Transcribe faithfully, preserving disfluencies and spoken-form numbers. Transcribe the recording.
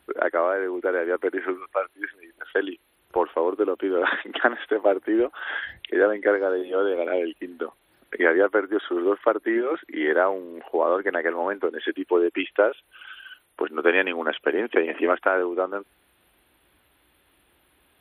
acababa de debutar y había perdido unos partidos y me dice, Feli, por favor te lo pido, gana este partido, que ya me encargaré yo de ganar el quinto. Y había perdido sus dos partidos y era un jugador que en aquel momento, en ese tipo de pistas, pues no tenía ninguna experiencia y encima estaba debutando en